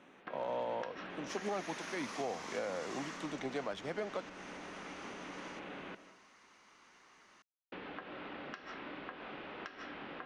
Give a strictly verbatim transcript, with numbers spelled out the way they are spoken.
어, 좀 쇼핑할 곳도 꽤 있고, 예, 음식들도 굉장히 맛있고, 해변가